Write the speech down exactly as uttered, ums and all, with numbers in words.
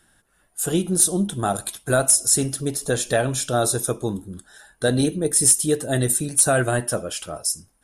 Friedens- und Marktplatz sind mit der Sternstraße verbunden, daneben existiert eine Vielzahl weiterer Straßen.